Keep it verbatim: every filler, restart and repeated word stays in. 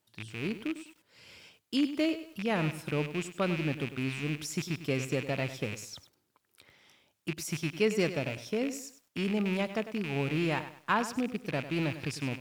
στη ζωή τους, είτε για ανθρώπους που αντιμετωπίζουν ψυχικές διαταραχές. Οι ψυχικές διαταραχές είναι μια κατηγορία, ας μου επιτραπεί να χρησιμοποιήσω,